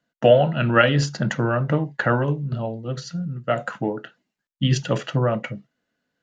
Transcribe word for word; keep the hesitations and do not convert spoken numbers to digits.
Born and raised in Toronto, Carroll now lives in Warkworth, east of Toronto.